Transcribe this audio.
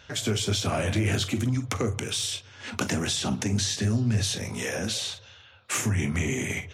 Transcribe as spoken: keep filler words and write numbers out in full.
Baxter Society has given you purpose, but there is something still missing, yes? Free me,